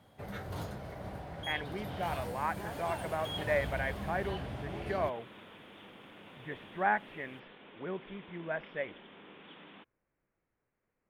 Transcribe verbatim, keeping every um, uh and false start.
And we've got a lot to talk about today, but I've titled the show, Distractions Will Keep You Less Safe.